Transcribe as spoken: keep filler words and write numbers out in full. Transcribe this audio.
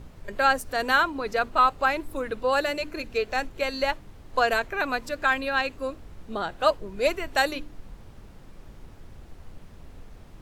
जाणटो आसतना म्हज्या बापायन फुटबॉल आनी क्रिकेटांत केल्ल्या पराक्रमाच्यो काणयो आयकूंक म्हाका उमेद येताली.